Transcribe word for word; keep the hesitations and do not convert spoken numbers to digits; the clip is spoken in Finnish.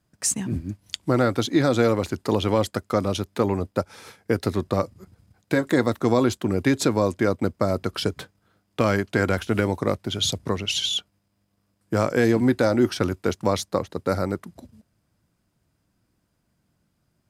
Mm-hmm. Mä näen tässä ihan selvästi tällaisen vastakkainasettelun, että, että tota, tekevätkö valistuneet itsevaltiat ne päätökset tai tehdäänkö ne demokraattisessa prosessissa. Ja ei ole mitään yksiselitteistä vastausta tähän, että